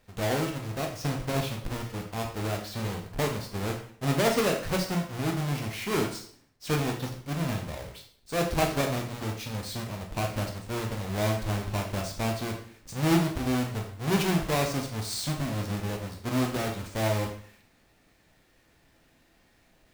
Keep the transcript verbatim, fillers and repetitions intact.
dollars, and without the same price you pay for an off-the-rack Suno department store. And I've also got custom made-to-measure shirts starting at just eighty-nine dollars. So I've talked about my Indochino suit on the podcast before. I've been a long-time podcast sponsor. It's navy blue. The measuring process was super easy. They have these video guides you follow.